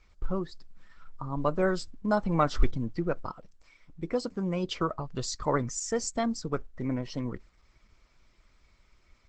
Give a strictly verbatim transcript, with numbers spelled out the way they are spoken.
post, um, but there's nothing much we can do about it. Because of the nature of the scoring systems with diminishing returns,